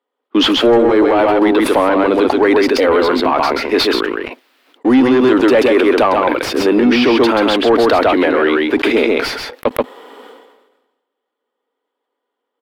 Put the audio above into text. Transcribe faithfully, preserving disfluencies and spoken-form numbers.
whose four-way rivalry defined one of the greatest eras in boxing history, relive their decade of dominance in the new Showtime sports documentary, The Kings.